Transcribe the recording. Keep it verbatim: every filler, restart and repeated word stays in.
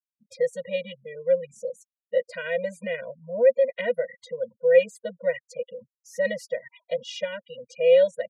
anticipated new releases. The time is now, more than ever, to embrace the breathtaking, sinister, and shocking tales that